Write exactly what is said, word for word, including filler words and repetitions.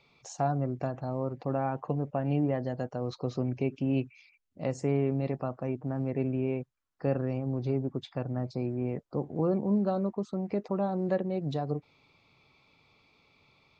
सा मिलता था और थोड़ा आंखों में पानी भी आ जाता था उसको सुन के कि ऐसे मेरे पापा इतना मेरे लिए कर रहे हैं, मुझे भी कुछ करना चाहिए। तो उन उन गानों को सुन के थोड़ा अंदर में एक जागरूक